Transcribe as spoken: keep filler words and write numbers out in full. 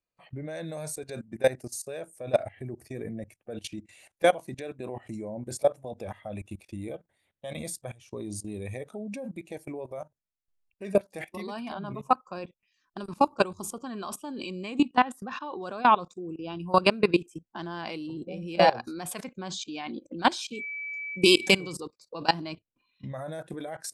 بما إنه هسه جد بداية الصيف، فلا حلو كثير إنك تبلشي. تعرفي جربي روحي يوم بس لا تضغطي على حالك كثير، يعني اسبحي شوي صغيرة هيك وجربي كيف الوضع. إذا ارتحتي والله أنا بتكملي. بافكّر، أنا بافكّر وخاصةً إن أصلًا النادي بتاع السباحة ورايا على طول، يعني هو جنب بيتي، أنا ال هي ممتاز. مسافة مشي يعني، المشي دقيقتين بالضبط وأبقى هناك. معناته بالعكس